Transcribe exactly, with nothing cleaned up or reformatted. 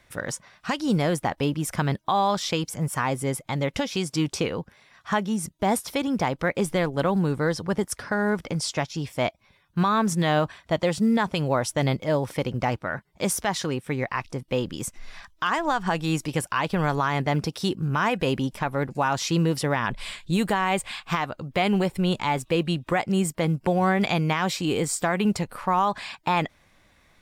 Huggy knows that babies come in all shapes and sizes, and their tushies do too. Huggy's best-fitting diaper is their Little Movers with its curved and stretchy fit. Moms know that there's nothing worse than an ill-fitting diaper, especially for your active babies. I love Huggies because I can rely on them to keep my baby covered while she moves around. You guys have been with me as baby Brittany's been born, and now she is starting to crawl, and